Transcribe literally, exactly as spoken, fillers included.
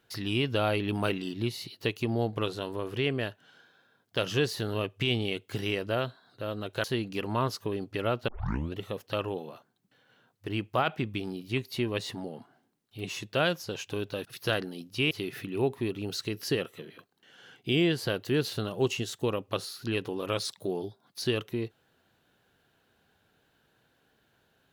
шли, да, или молились. И таким образом во время торжественного пения кредо, да, на коронации германского императора Генриха второго при папе Бенедикте восьмом. И считается, что это официальный день филиоквии Римской церкви. И, соответственно, очень скоро последовал раскол церкви.